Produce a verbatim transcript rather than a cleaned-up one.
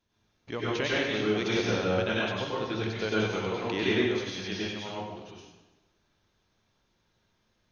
Pyeongchangis võib võistelda Venemaa sportlasest tõestanud hoki eriõigusi seisnema ohutus.